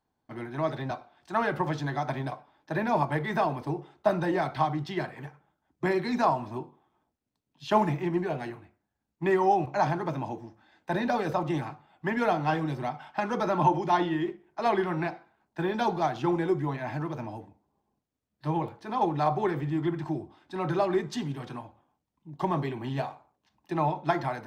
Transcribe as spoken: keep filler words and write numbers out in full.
မပြောလို့ကျွန်တော်ကသတင်းတော့ကျွန်တော်ရဲ့ professional ကသတင်းတော့သတင်းတော့ဟာဘယ်ကိစ္စအောင်မဆိုတန်တရာထားပြီးကြည့်ရတယ်ဗျဘယ်ကိစ္စအောင်မဆိုရှုံးနေအင်းမင်းပြောတာငါယုံနေနေအောင်အဲ့ဒါ one hundred percent မဟုတ်ဘူးသတင်းတော့ရဲ့စောက်ချင်းဟာမင်းပြောတာငါယုံနေဆိုတာ one hundred percent မဟုတ်ဘူးသားကြီးအဲ့လောက်လေးတော့နဲ့သတင်းတော့ကယုံတယ်လို့ပြောရင် one hundred percent မဟုတ်ဘူးတော့ဟုတ်လားကျွန်တော်လာပို့တဲ့ video clip တစ်ခုကျွန်တော်ဒီလောက်လေးကြည့်ပြီးတော့ကျွန်တော် comment ပေးလို့မရကျွန်တော် like ထားတဲ့